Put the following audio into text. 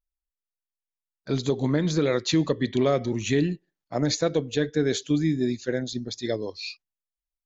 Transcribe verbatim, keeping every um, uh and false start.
Els documents de l'Arxiu Capitolà d'Urgell han estat objecte d'estudi de diferents investigadors.